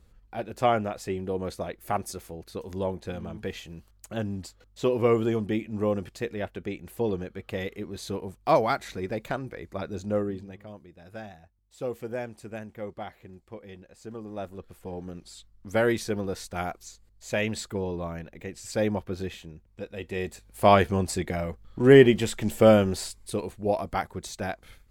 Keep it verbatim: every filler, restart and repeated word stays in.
At the time, that seemed almost like fanciful, sort of long-term mm. ambition. And sort of over the unbeaten run, and particularly after beating Fulham, it became it was sort of, oh, actually, they can be. Like, there's no reason they can't be. They're there. So for them to then go back and put in a similar level of performance, very similar stats, same scoreline against the same opposition that they did five months ago, really just confirms sort of what a backward step